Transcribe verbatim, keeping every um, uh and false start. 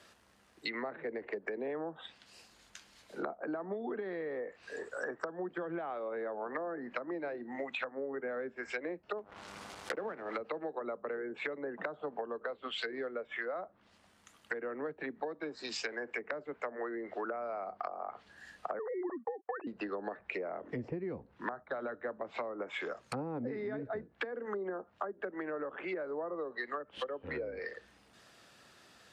imágenes que tenemos. La, la mugre está en muchos lados, digamos, ¿no? Y también hay mucha mugre a veces en esto, pero bueno, la tomo con la prevención del caso por lo que ha sucedido en la ciudad, pero nuestra hipótesis en este caso está muy vinculada a, a político más que a... ¿En serio? Más que a lo que ha pasado en la ciudad. Ah, sí, me, hay, hay, término, hay terminología, Eduardo, que no es propia de...